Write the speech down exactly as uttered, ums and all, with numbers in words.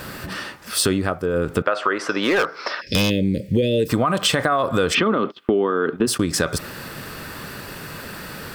So you have the, the best race of the year. Um, well, if you want to check out the show notes for this week's episode,